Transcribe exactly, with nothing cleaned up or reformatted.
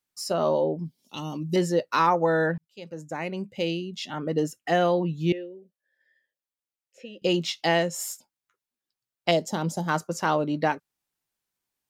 So um, visit our campus dining page. Um, it is L U T H S at thompson hospitality dot com.